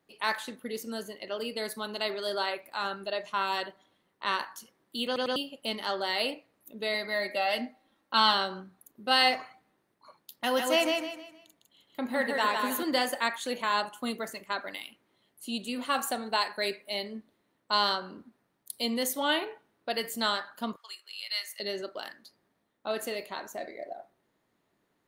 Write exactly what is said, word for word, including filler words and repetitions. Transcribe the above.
actually producing those in Italy. There's one that I really like um, that I've had at Italy in L A. Very, very good. Um, but I would, I would say, say compared, compared to that, because this one does actually have twenty percent Cabernet. So you do have some of that grape in um, in this wine, but it's not completely. It is, it is a blend. I would say the Cab's heavier though.